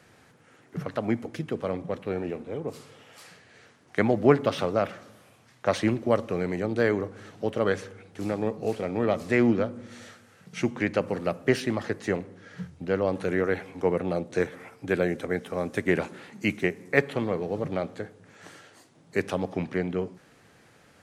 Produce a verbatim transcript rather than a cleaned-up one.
que falta muy poquito para un cuarto de millón de euros, que hemos vuelto a saldar casi un cuarto de millón de euros, otra vez de una nu- otra nueva deuda suscrita por la pésima gestión de los anteriores gobernantes del Ayuntamiento de Antequera y que estos nuevos gobernantes estamos cumpliendo